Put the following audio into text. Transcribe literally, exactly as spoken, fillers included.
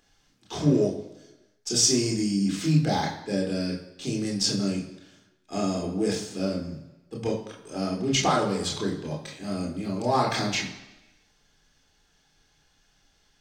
cool to see the feedback that uh, came in tonight uh, with um, the book, uh, which, by the way, is a great book. Uh, you know, a lot of contra-